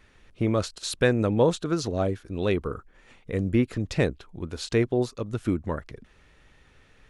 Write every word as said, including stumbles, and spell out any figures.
He must spend the most of his life in labor and be content with the staples of the food market.